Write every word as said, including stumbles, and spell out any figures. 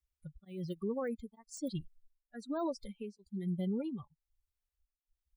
The play is a glory to that city, as well as to Hazleton and Ben Remo.